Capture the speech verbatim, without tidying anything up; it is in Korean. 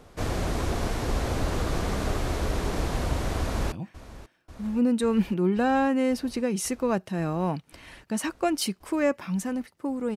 그 부분은 좀 논란의 소지가 있을 것 같아요. 그러니까 사건 직후에 방사능 피폭으로